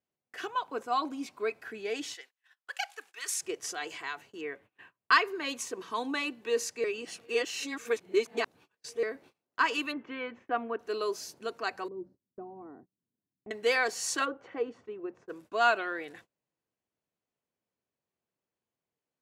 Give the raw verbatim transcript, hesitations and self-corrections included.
come up with all these great creations. Look at the biscuits I have here. I've made some homemade biscuits. I even did some with the little, look like a little star. And they're so tasty with some butter and